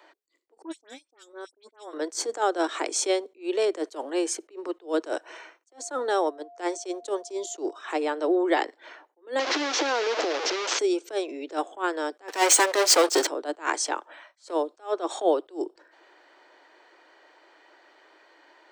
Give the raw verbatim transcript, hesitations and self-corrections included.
不过想一想呢，平常我们吃到的海鲜、鱼类的种类是并不多的，加上呢，我们担心重金属、海洋的污染。我们来看一下，如果今天是一份鱼的话呢，大概三根手指头的大小，手刀的厚度。